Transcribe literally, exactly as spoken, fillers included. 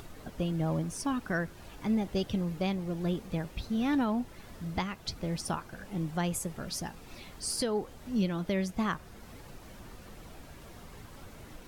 what they know in soccer, and that they can then relate their piano back to their soccer and vice versa. So, you know, there's that.